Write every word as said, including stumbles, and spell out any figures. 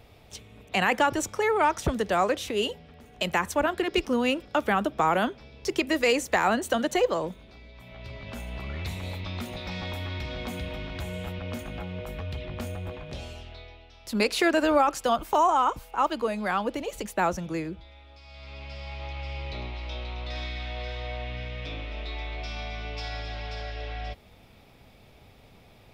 And I got this clear rocks from the Dollar Tree, and that's what I'm going to be gluing around the bottom to keep the vase balanced on the table. To make sure that the rocks don't fall off, I'll be going around with an E six thousand glue.